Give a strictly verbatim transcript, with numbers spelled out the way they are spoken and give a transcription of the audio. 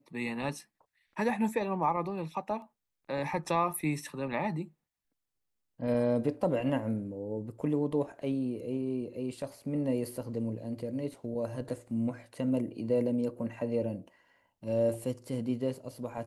البيانات. هل نحن فعلا معرضون للخطر آه، حتى في استخدام العادي؟ آه، بالطبع نعم، وبكل وضوح أي أي أي شخص منا يستخدم الإنترنت هو هدف محتمل إذا لم يكن حذرا. آه، فالتهديدات أصبحت